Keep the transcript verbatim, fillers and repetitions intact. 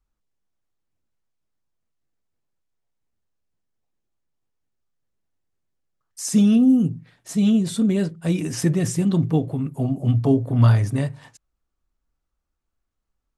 Sim, sim, isso mesmo. Aí você descendo um pouco, um, um pouco mais, né?